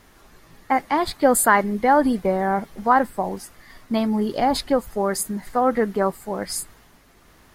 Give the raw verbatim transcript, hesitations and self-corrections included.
At Ashgillside and Beldey there are waterfalls, namely Ashgill Force and Fothergill Force.